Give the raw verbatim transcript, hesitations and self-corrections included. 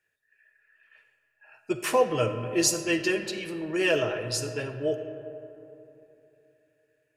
The problem is that they don't even realize that they're walking.